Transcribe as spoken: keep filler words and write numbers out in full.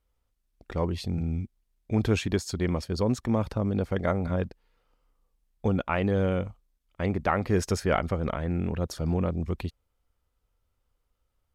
glaube ich, ein Unterschied ist zu dem, was wir sonst gemacht haben in der Vergangenheit. Und eine, ein Gedanke ist, dass wir einfach in ein oder zwei Monaten wirklich